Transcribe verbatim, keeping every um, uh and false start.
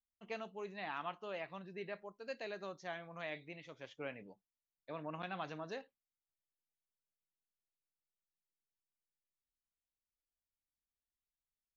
কেন পড়ি না, আমার তো এখন যদি এটা পড়তে দেয় তাহলে তো হচ্ছে আমি মনে হয় একদিনই সব শেষ করে নিব। এমন মনে হয় না মাঝে মাঝে?